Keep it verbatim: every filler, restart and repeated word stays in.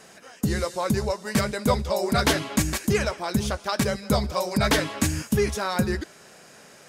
Heal up all the warrior them downtown again. Heal up all the shot at them downtown again. Feature all the